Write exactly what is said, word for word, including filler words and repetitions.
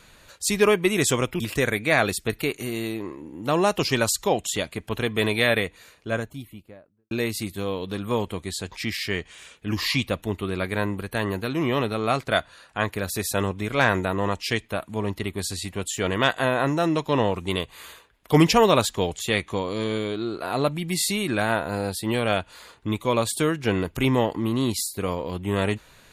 Si dovrebbe dire soprattutto Inghilterra e Galles, perché eh, da un lato c'è la Scozia che potrebbe negare la ratifica dell'esito del voto che sancisce l'uscita appunto della Gran Bretagna dall'Unione, dall'altra anche la stessa Nord Irlanda non accetta volentieri questa situazione. Ma eh, andando con ordine, cominciamo dalla Scozia. Ecco, eh, alla B B C la eh, signora Nicola Sturgeon, primo ministro di una regione